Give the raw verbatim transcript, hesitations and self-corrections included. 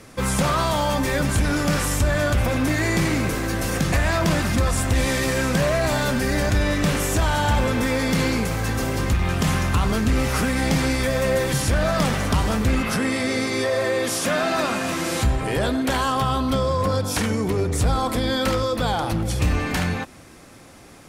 Song into a symphony, and with your spirit living inside of me, I'm a new creation, I'm a new creation. And now I know what you were talking about.